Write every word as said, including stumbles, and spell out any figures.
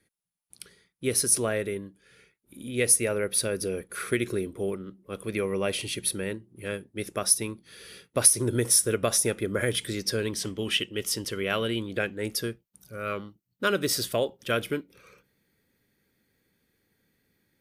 Yes, it's layered in. Yes, the other episodes are critically important, like with your relationships, man, you know, myth busting, busting the myths that are busting up your marriage because you're turning some bullshit myths into reality and you don't need to. Um, none of this is fault, judgment.